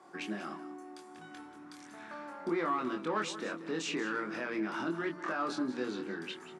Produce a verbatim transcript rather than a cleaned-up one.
now. We are on the doorstep this year of having one hundred thousand visitors.